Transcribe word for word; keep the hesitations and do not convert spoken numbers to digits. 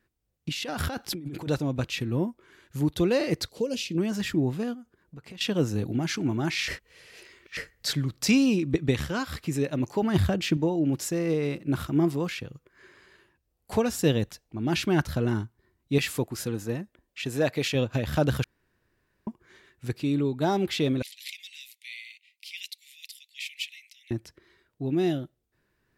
אישה אחת מנקודת המבט שלו, והוא תולה את כל השינוי הזה שהוא עובר בקשר הזה. הוא משהו ממש תלותי בהכרח, כי זה המקום האחד שבו הוא מוצא נחמה ואושר. כל הסרט, ממש מההתחלה, יש פוקוס על זה, שזה הקשר האחד החשוב. וכאילו גם כשהם מלכלכים עליו בקיר התגובות, חוק ראשון של האינטרנט, הוא אומר,